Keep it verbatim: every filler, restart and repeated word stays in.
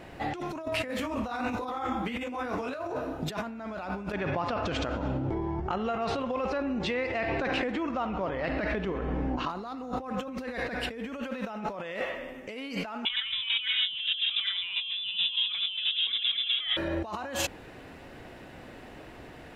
টুকরো খেজুর দান করার বিনিময়ে হলেও জাহান্নামের আগুন থেকে বাঁচার চেষ্টা করো। আল্লাহ রাসূল বলেছেন, যে একটা খেজুর দান করে, একটা খেজুর হালাল উপার্জন থেকে একটা খেজুরও যদি দান করে, এই দান পাহাড়ে